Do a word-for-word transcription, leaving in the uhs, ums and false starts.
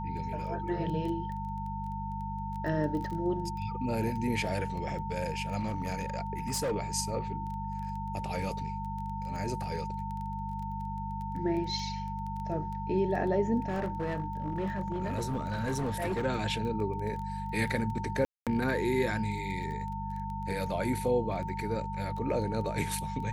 دي جميلة أوي. سهرنا يا ليل. آه بتمون. سهرنا يا ليل دي مش عارف، ما بحبهاش انا، ما يعني لسه بحسها في ال... هتعيطني، انا عايزة تعيطني. ماشي. طب ايه، لا لازم تعرف بجد اغنية انا حزينة. لازم انا لازم خايفة. افتكرها عشان الاغنية. هي كانت بتتكلم انها ايه يعني، هي ضعيفة وبعد كده هي كل اغانيها ضعيفة